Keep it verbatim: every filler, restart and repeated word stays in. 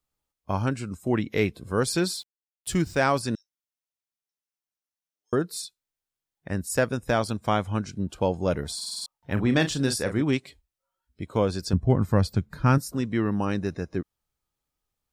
one hundred forty-eight verses, two thousand words, and seven thousand five hundred twelve letters. And we mention this every week because it's important for us to constantly be reminded that there